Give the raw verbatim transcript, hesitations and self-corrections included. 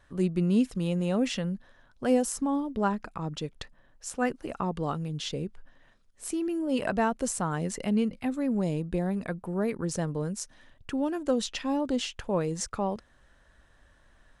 Beneath me in the ocean lay a small black object, slightly oblong in shape, seemingly about the size and in every way bearing a great resemblance to one of those childish toys called